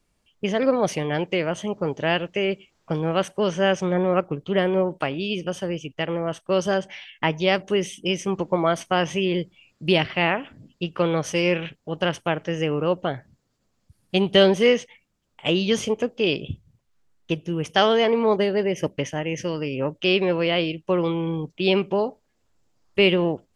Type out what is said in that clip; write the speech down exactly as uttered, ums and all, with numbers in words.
Es algo emocionante, vas a encontrarte con nuevas cosas, una nueva cultura, un nuevo país, vas a visitar nuevas cosas. Allá pues es un poco más fácil viajar y conocer otras partes de Europa. Entonces, ahí yo siento que, que tu estado de ánimo debe de sopesar eso de, ok, me voy a ir por un tiempo, pero